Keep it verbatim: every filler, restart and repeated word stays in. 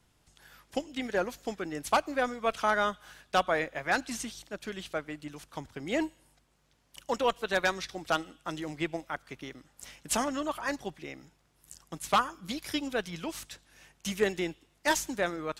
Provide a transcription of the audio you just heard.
Pumpen die mit der Luftpumpe in den zweiten Wärmeübertrager. Dabei erwärmt die sich natürlich, weil wir die Luft komprimieren. Und dort wird der Wärmestrom dann an die Umgebung abgegeben. Jetzt haben wir nur noch ein Problem. Und zwar, wie kriegen wir die Luft, die wir in den ersten Wärmeübertrager